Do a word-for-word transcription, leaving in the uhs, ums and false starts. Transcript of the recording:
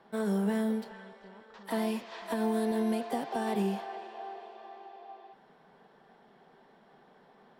all around. I, I wanna make that body